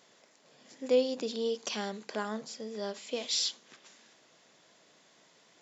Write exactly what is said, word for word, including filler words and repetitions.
Lady can plant the fish.